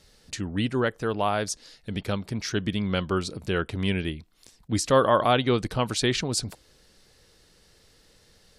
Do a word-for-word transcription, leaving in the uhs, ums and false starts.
to redirect their lives and become contributing members of their community. We start our audio of the conversation with some